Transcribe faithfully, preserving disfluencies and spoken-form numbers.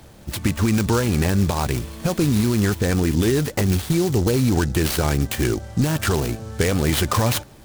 between the brain and body, helping you and your family live and heal the way you were designed to, naturally. Families across